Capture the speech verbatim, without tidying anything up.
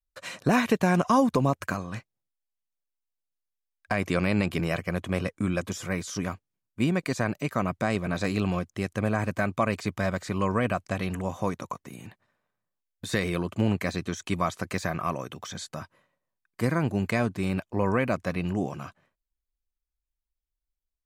Lähdetään automatkalle. Äiti on ennenkin järkännyt meille yllätysreissuja. Viime kesän ekana päivänä se ilmoitti, että me lähdetään pariksi päiväksi Loretta-tädin luo hoitokotiin. Se ei ollut mun käsitys kivasta kesän aloituksesta. Kerran kun käytiin Loretta-tädin luona,